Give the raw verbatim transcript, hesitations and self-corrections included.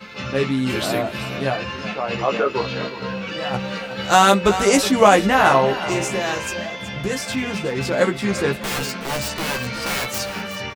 maybe. Interesting. Uh, yeah. I'll double check. Yeah. Um, but the issue right now is that this Tuesday, so every Tuesday, of course, I start